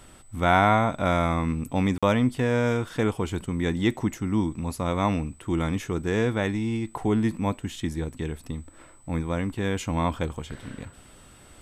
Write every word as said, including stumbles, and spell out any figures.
و امیدواریم که خیلی خوشتون بیاد. یه کوچولو مصاحبهمون طولانی شده ولی کلی ما توش چیز یاد گرفتیم. امیدواریم که شما هم خیلی خوشتون بیاد.